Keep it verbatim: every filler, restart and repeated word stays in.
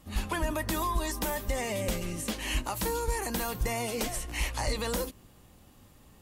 Remember, do is my days. I feel better nowadays. I even look